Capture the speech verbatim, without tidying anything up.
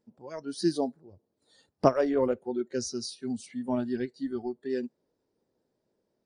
temporaire de ces emplois. Par ailleurs, la Cour de cassation, suivant la directive européenne